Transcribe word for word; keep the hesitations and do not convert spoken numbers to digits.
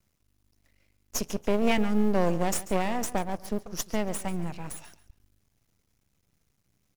Txikipedian ondo idaztea ez da batzuk uste bezain erraza.